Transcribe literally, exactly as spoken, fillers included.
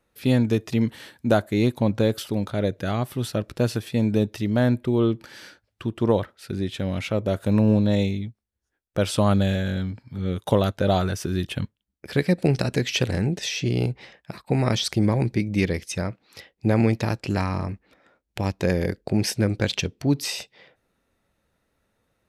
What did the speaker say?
fie în detriment, dacă e contextul în care te aflu, s-ar putea să fie în detrimentul tuturor, să zicem așa, dacă nu unei persoane colaterale, să zicem. Cred că ai punctat excelent și acum aș schimba un pic direcția. Ne-am uitat la poate cum suntem percepuți